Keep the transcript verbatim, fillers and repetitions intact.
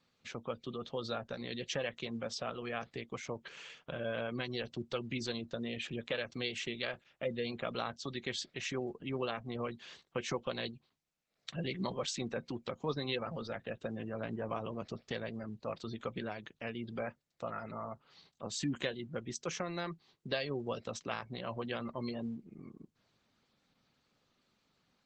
sokat tudott hozzátenni, hogy a csereként beszálló játékosok mennyire tudtak bizonyítani, és hogy a keret mélysége egyre inkább látszódik, és, és jó, jó látni, hogy, hogy sokan egy elég magas szintet tudtak hozni. Nyilván hozzá kell tenni, hogy a lengyel válogatott tényleg nem tartozik a világ elitbe, talán a, a szűk elitbe biztosan nem, de jó volt azt látni, ahogyan, amilyen